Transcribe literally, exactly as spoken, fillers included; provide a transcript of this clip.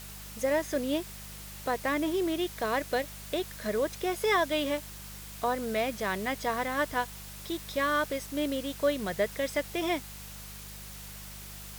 जरा सुनिए, पता नहीं मेरी कार पर एक खरोंच कैसे आ गई है और मैं जानना चाह रहा था कि क्या आप इसमें मेरी कोई मदद कर सकते हैं।